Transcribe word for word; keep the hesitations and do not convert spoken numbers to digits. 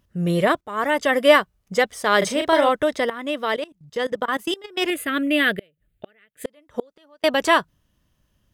मेरा पारा चढ़ गया जब साझे पर ऑटो चलाने वाले जल्दबाजी में मेरे सामने आ गए और ऐक्सीडेंट होते होते बचा।